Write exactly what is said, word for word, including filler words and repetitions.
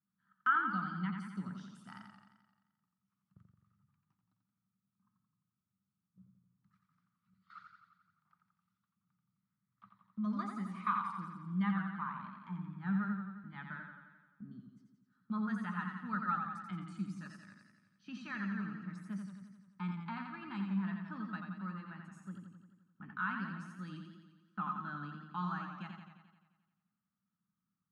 I'm going next door, she said. Melissa's house was never quiet and never, never neat. Melissa had four brothers and two sisters. She shared a room with her sisters, and every night they had a pillow fight before they went to sleep. When I go to sleep, thought Lily, all I get